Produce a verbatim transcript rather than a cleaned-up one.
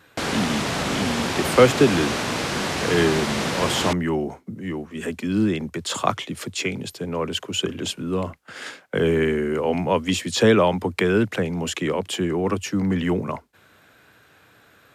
i, i det første led, øh, og som jo, jo vi har givet en betragtelig fortjeneste, når det skulle sælges videre. Øh, om, og hvis vi taler om på gadeplan, måske op til otteogtyve millioner.